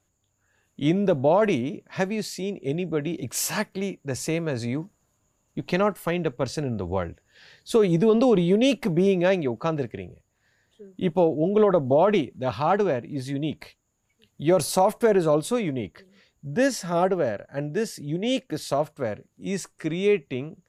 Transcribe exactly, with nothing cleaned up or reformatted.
In the body, have you seen anybody exactly the same as you? You cannot find a person in the world. So, இது வந்து ஒரு unique being ஆ இங்கே உட்கார்ந்திருக்கிறீங்க. இப்போ உங்களோட body, the hardware is unique. Your software is also unique. This hardware and this unique software is creating